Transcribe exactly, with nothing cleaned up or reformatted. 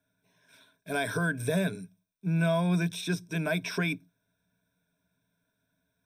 And I heard then, no, that's just the nitrate.